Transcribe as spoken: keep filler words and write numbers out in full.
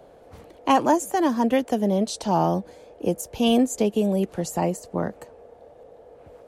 At less than a hundredth of an inch tall, it's painstakingly precise work.